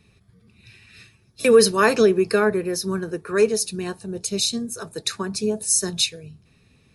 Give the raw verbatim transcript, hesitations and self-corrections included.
He was widely regarded as one of the greatest mathematicians of the twentieth century.